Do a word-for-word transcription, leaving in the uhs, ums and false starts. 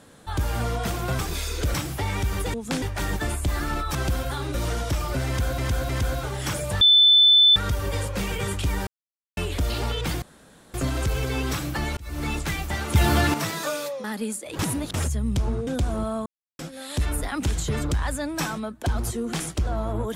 Body's aches next to move low. Temperatures rising, I'm about to explode.